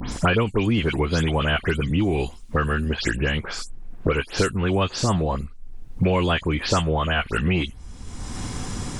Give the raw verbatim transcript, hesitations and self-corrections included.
I don't believe it was anyone after the mule, murmured Mister Jenks, but it certainly was someone. More likely someone after me.